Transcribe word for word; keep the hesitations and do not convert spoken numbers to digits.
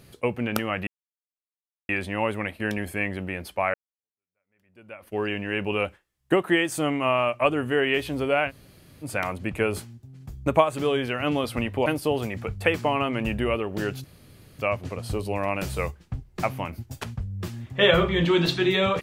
open to new ideas, and you always want to hear new things and be inspired. Maybe did that for you, and you're able to go create some uh, other variations of that sounds, because the possibilities are endless when you pull pencils and you put tape on them and you do other weird stuff and put a sizzler on it. So have fun. Hey, I hope you enjoyed this video.